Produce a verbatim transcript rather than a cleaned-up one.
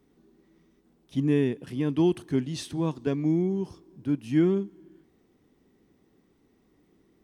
qui n'est rien d'autre que l'histoire d'amour de Dieu